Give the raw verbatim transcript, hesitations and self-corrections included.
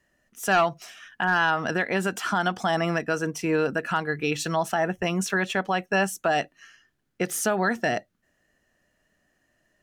So um, there is a ton of planning that goes into the congregational side of things for a trip like this, but it's so worth it.